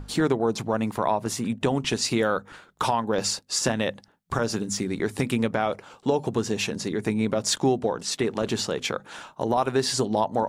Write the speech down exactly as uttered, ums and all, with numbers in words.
hear the words running for office, that you don't just hear Congress, Senate, presidency, that you're thinking about local positions, that you're thinking about school board, state legislature. A lot of this is a lot more